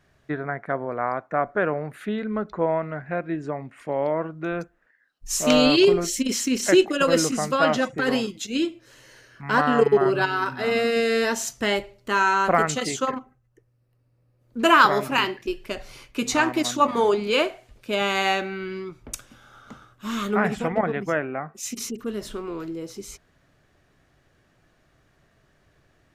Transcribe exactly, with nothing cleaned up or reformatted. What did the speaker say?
dire una cavolata, però un film con Harrison Ford, eh, Sì, quello, sì, sì, sì, ecco quello che quello si svolge a fantastico, Parigi. mamma Allora, mia, eh, aspetta, che c'è Frantic, sua... Bravo, Frantic, Frantic, che c'è anche mamma sua mia. moglie, che è... mm, Ah, non Ah, mi è sua ricordo moglie come si... quella? Sì, sì, quella è sua moglie, sì, sì.